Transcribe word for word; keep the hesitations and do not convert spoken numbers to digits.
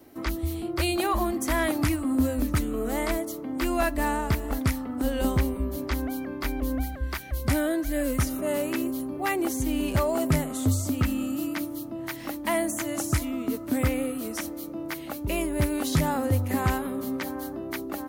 In your own time you will do it. You are God alone. Don't lose faith when you see all that you see. Answers to your prayers, it will surely come.